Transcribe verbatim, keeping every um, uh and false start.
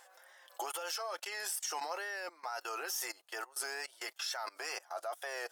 گزارش ها آکیست شمار مدارسی که روز یک شنبه هدف